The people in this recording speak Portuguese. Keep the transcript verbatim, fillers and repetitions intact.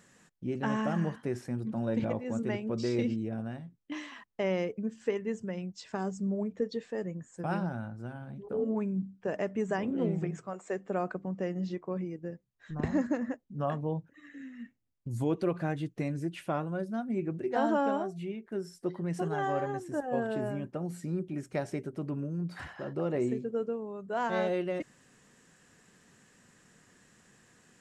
E ele não está Ah, amortecendo tão legal quanto ele infelizmente, poderia, né? é, infelizmente faz muita diferença, viu? Faz, ah, então Muita. É pisar vou em ver. nuvens quando você troca para um tênis de corrida. Não, não vou, vou trocar de tênis e te falo, mas não, amiga, obrigado pelas Aham, dicas. Estou por começando agora nesse esportezinho nada. tão simples que aceita todo mundo. Aceita Adorei. todo mundo. Ah, É, ele é